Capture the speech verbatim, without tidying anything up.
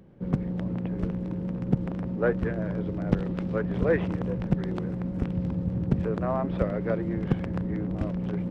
If you wanted to. Leg as a matter of legislation you didn't agree with. He says, no, I'm sorry, I got to use